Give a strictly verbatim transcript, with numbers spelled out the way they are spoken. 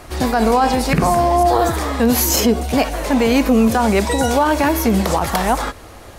잠깐 놓아주시고. 연수 씨. 네. 근데 이 동작 예쁘고 우아하게 할 수 있는 거 맞아요?